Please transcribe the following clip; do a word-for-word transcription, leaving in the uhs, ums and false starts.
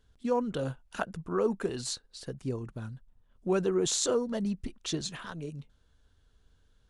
"Yonder, at the broker's," said the old man, "where there are so many pictures hanging."